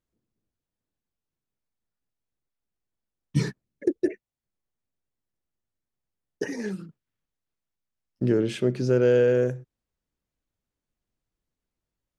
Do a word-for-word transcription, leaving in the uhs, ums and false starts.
Görüşmek üzere.